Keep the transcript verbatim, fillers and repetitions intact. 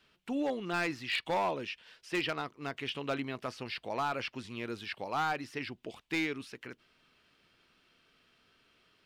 atuam nas escolas, seja na, na questão da alimentação escolar, as cozinheiras escolares, seja o porteiro, o secretário,